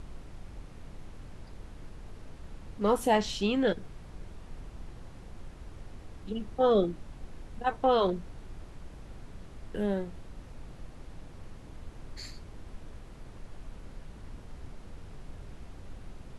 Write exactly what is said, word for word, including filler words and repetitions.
Nossa, é a China? Japão. Japão. Ah,